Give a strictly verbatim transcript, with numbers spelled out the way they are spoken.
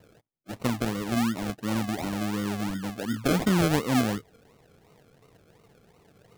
I think they were in like one of the alleyways and there's another inmate.